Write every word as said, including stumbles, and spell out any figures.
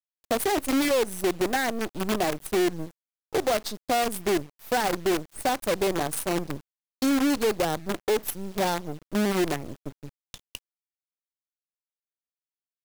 Pasentị mmiri ozuzo bụ naanị iri na itoolu. Ụbọchị Tọzdee, Fraịde, Satọde na Sọnde, ihu igwe ga-abụ otu ihe ahụ, mmiri na ikuku.